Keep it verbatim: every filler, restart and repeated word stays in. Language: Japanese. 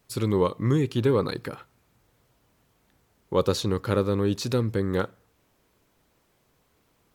するのは無益ではないか。私の体の一断片が